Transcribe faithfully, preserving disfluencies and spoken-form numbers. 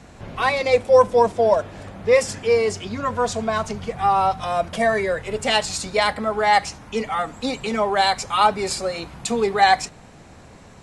I N A four four four. This is a universal mounting uh, um, carrier. It attaches to Yakima racks, in, um, Inno racks, obviously, Thule racks.